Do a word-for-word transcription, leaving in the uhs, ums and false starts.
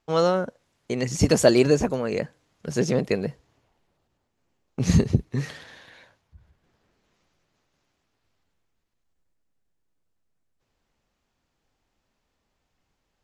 cómodo y necesito salir de esa comodidad. No sé si me entiendes.